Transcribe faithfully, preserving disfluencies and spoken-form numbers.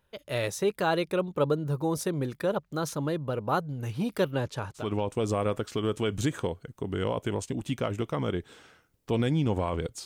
ऐसे कार्यक्रम प्रबंधकों से मिलकर अपना समय बर्बाद नहीं करना चाहता. Sledoval tvoje záda, tak sleduje tvoje břicho, jakoby, jo, a ty vlastně utíkáš do kamery. To není nová věc.